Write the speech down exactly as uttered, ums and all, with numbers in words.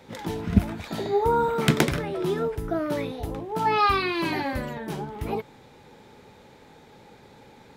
Whoa, where are you going? Wow.